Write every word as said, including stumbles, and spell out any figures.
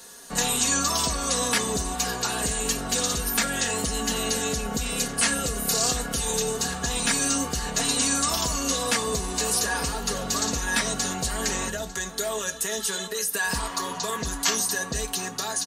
This that Barack Obama two-step, they can't box.